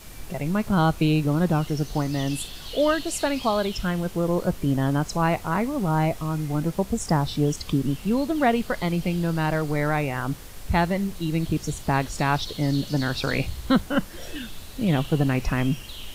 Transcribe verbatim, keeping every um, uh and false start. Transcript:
getting my coffee, going to doctor's appointments, or just spending quality time with little Athena. And that's why I rely on wonderful pistachios to keep me fueled and ready for anything, no matter where I am. Kevin even keeps his bag stashed in the nursery, you know, for the nighttime